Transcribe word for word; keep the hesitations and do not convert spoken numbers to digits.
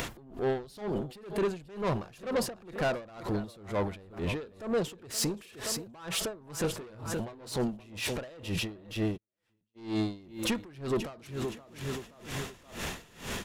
ou, são diretrizes bem normais. Para você aplicar oráculo nos seus jogos de R P G, também é super simples. Sim, basta você ter uma noção de spread, de, de, de tipos de resultados, resultados, resultados, resultados.